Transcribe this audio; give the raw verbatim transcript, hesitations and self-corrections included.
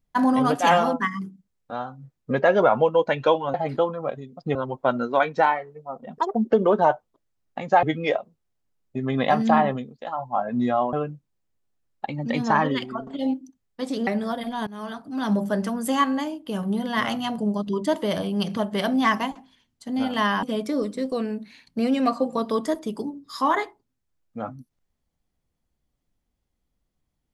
À, mono nó người trẻ ta hơn mà. à, người ta cứ bảo mono thành công là thành công như vậy thì nhiều là một phần là do anh trai, nhưng mà em cũng tương đối thật. Anh trai kinh nghiệm thì mình là em trai thì Ừ. mình cũng sẽ học hỏi nhiều hơn. anh anh Nhưng mà trai với lại thì có thêm với chị cái nữa đấy là nó nó cũng là một phần trong gen đấy, kiểu như là anh vâng, em cùng có tố chất về nghệ thuật, về âm nhạc ấy, cho nên vâng, là thế chứ chứ còn nếu như mà không có tố chất thì cũng khó đấy. vâng.